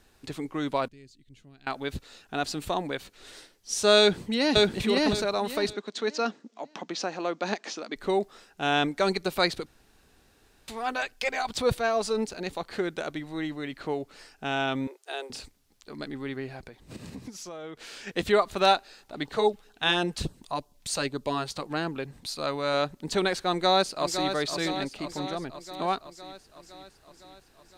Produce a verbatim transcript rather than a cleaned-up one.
different groove ideas that you can try it out with and have some fun with. So yeah, so if you yeah, want to say that on yeah. Facebook or Twitter, I'll probably say hello back, so that'd be cool. Um, go and give the Facebook, trying to get it up to a thousand, and if I could, that'd be really, really cool. Um, and it'll make me really, really happy. So if you're up for that, that'd be cool. And I'll say goodbye and stop rambling. So uh, until next time, guys, I'll see you very soon, and keep on drumming. All right.